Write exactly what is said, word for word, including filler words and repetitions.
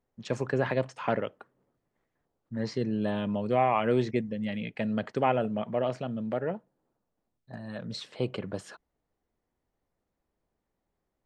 شافوا كذا حاجة بتتحرك. ماشي، الموضوع روش جدا يعني، كان مكتوب على المقبرة أصلا من بره. آه، مش فاكر بس.